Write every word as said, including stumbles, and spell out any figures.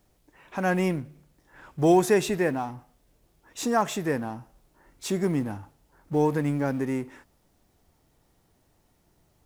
하나님, 모세 시대나 신약 시대나 지금이나 모든 인간들이